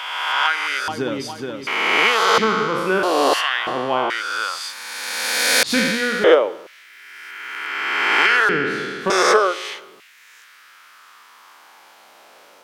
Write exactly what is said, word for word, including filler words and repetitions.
This, this. Six years ago, leaders from the church